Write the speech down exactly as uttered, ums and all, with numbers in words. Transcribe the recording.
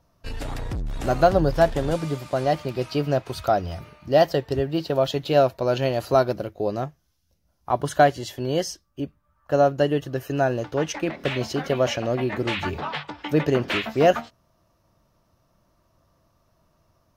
На данном этапе мы будем выполнять негативное опускание. Для этого переведите ваше тело в положение флага дракона, опускайтесь вниз и, когда дойдете до финальной точки, поднесите ваши ноги к груди. Выпрямьте их вверх.